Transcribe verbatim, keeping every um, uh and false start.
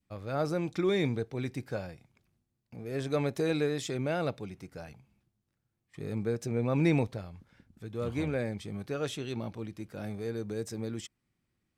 ואז הם תלויים בפוליטיקאים. ויש גם את אלה שהם מעל הפוליטיקאים, שהם בעצם מממנים אותם, ודואגים נכון. להם שהם יותר עשירים מהפוליטיקאים, ואלה בעצם אלו ש...